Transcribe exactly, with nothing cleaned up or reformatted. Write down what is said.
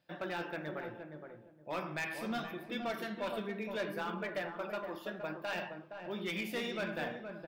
Temple याद करने पड़ेंगे और मैक्सिमम फिफ्टी परसेंट पॉसिबिलिटी जो एग्जाम में टेम्पल का क्वेश्चन बनता है वो यही से ही बनता है।